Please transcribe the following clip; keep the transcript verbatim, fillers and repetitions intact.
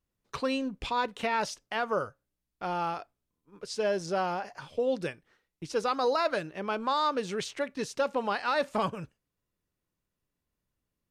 clean podcast ever, uh, says uh, Holden. He says, I'm eleven and my mom has restricted stuff on my iPhone.